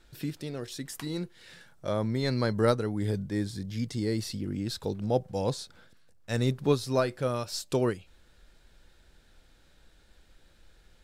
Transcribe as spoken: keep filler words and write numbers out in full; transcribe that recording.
fifteen or sixteen, uh, me and my brother, we had this G T A series called Mob Boss, and it was like a story.